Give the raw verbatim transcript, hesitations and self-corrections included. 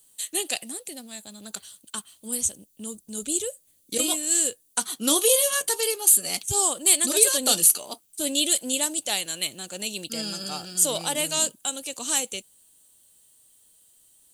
なんかなんて名前かな、なんかあ思い出した、の伸びるっていう、あ伸びるは食べれますね。そうね、なんかちょっと伸びだったんですか。そうニルニラみたいなね、なんかネギみたいな、なんかそうあれがあの結構生えて